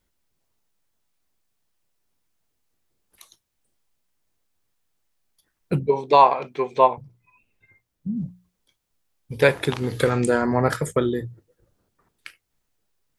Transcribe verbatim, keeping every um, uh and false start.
الضفدع الضفدع. متأكد من الكلام ده يا عم، وانا اخاف ولا ايه؟